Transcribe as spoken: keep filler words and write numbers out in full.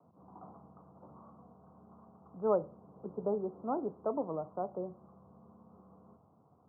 джой у тебя есть ноги чтобы волосатые